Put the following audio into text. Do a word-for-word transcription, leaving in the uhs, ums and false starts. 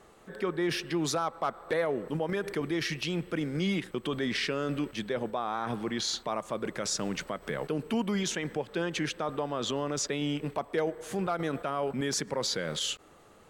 que eu deixo de usar papel, no momento que eu deixo de imprimir, eu estou deixando de derrubar árvores para a fabricação de papel. Então tudo isso é importante, o Estado do Amazonas tem um papel fundamental nesse processo.